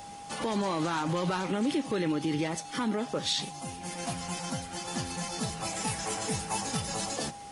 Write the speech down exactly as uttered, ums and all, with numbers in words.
با ما و با برنامه کل مدیریت همراه باشید.